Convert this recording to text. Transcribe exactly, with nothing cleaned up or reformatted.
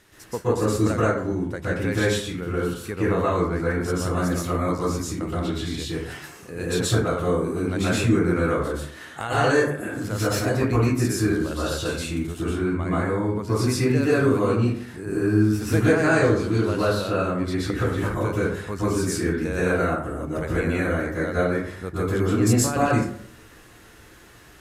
Po prostu z braku takiej treści, które kierowałyby zainteresowanie strony opozycji, bo tam rzeczywiście trzeba to na siłę generować. Ale w zasadzie politycy, zwłaszcza ci, którzy mają pozycję liderów, oni zwlekają, zwłaszcza jeśli chodzi o tę pozycję lidera, prawda, premiera i tak dalej, do tego, żeby nie spalić